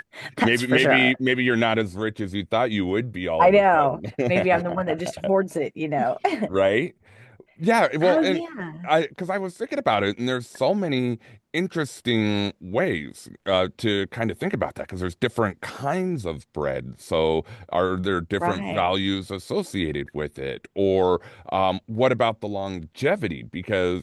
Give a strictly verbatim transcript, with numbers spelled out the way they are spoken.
maybe maybe sure. maybe you're not as rich as you thought you would be. All I know. Maybe I'm the one that just hoards it, you know. Right? Yeah. Well, oh, and yeah. I because I was thinking about it, and there's so many interesting ways uh, to kind of think about that, because there's different kinds of bread. So are there different right. values associated with it? Or um, what about the longevity? Because